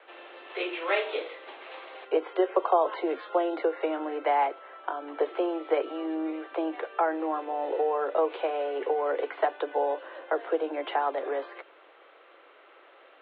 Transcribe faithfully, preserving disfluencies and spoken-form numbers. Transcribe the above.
They drank it. It's difficult to explain to a family that um, the things that you think are normal or okay or acceptable are putting your child at risk.